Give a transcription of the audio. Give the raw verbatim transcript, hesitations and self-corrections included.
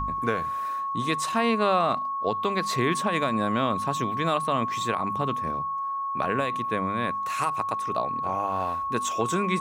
네. 이게 차이가 어떤 게 제일 차이가 있냐면 사실 우리나라 사람은 귀지를 안 파도 돼요. 말라있기 때문에 다 바깥으로 나옵니다. 아. 근데 젖은 귀